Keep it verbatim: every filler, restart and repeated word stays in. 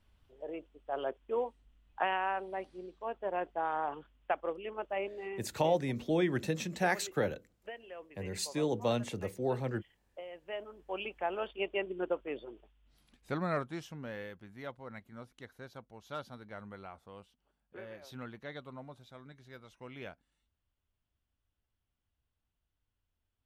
ρήψη αλατιού, αλλά γενικότερα τα, τα προβλήματα είναι... It's called the Employee Retention Tax Credit, and there's still a bunch of the four hundred... δένουν πολύ καλώς γιατί αντιμετωπίζονται. Θέλουμε να ρωτήσουμε, επειδή από ανακοινώθηκε χθες από εσάς, αν δεν κάνουμε λάθος, ε, συνολικά για τον νομό Θεσσαλονίκης για τα σχολεία.